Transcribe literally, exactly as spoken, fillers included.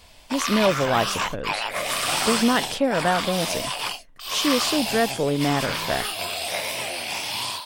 Miss Melville, I suppose, does not care about dancing. She is so dreadfully matter-of-fact.